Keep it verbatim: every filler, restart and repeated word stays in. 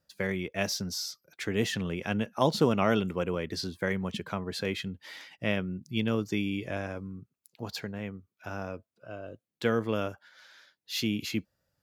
very essence traditionally. And also in Ireland, by the way, this is very much a conversation. Um, you know, the, um, what's her name? Uh, uh, Dervla, she, she